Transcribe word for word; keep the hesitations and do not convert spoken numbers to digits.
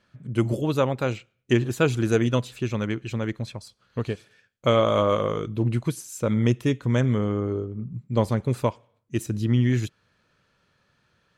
de gros avantages. Et ça, je les avais identifiés, j'en avais, j'en avais conscience. Ok. Euh, donc du coup, ça me mettait quand même euh, dans un confort et ça diminuait juste.